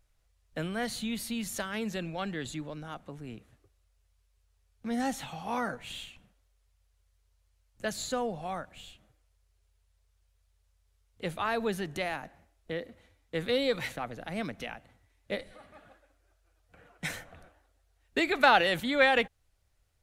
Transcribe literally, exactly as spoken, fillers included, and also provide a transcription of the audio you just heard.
Unless you see signs and wonders, you will not believe. I mean, that's harsh. That's so harsh. If I was a dad, if any of us, I am a dad. It, think about it. If you had a